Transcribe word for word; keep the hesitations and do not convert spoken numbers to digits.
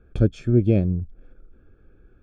touch you again